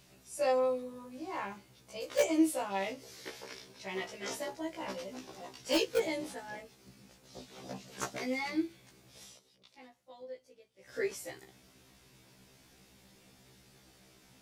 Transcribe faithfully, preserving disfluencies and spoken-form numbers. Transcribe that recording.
So, yeah, tape the inside. Try not to mess up like I did. Tape the inside. And then kind of fold it to get the crease in it.